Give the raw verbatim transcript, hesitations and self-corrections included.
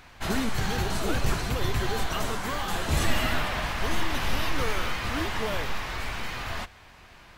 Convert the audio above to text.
Three minutes left to play for this on the drive. In-hanger. Replay.